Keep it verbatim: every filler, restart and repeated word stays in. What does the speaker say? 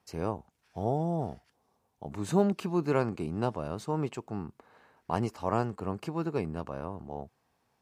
제요. 어, 어, 무소음 키보드라는 게 있나 봐요. 소음이 조금 많이 덜한 그런 키보드가 있나 봐요. 뭐